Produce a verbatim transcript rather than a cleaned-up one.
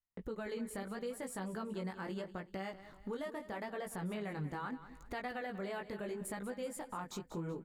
அமைப்புகளின் சர்வதேச சங்கம் என அறியப்பட்ட உலக தடகள சம்மேளனம்தான் தடகள விளையாட்டுகளின் சர்வதேச ஆட்சிக்குழு.